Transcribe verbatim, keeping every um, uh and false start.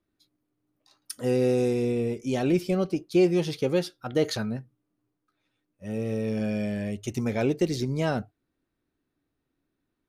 Ε, η αλήθεια είναι ότι και οι δύο συσκευές αντέξανε ε, και τη μεγαλύτερη ζημιά